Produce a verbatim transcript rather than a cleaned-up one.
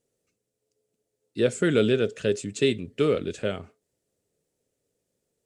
Jeg føler lidt, at kreativiteten dør lidt her.